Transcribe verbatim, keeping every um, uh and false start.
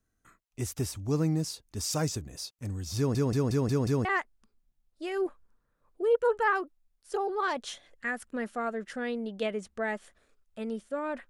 It's this willingness, decisiveness, and resilience. That you weep about so much, asked my father, trying to get his breath, and he thought